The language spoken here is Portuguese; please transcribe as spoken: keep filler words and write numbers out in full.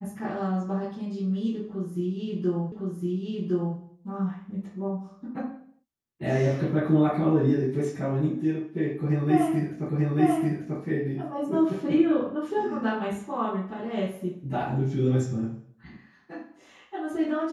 As ca as barraquinhas de milho cozido cozido. Ai, muito bom. É a época pra acumular caloria, depois ficar o ano inteiro pe correndo na É, esteira pra correr na é. esteira pra perder. Mas no frio no frio não dá mais fome, parece? Dá, no frio dá mais fome. Eu não sei da onde